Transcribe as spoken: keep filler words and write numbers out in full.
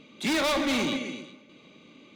जी homie.